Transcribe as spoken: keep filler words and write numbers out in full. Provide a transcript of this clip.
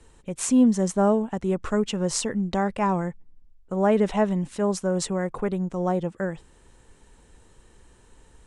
It seems as though, at the approach of a certain dark hour, the light of heaven fills those who are quitting the light of earth.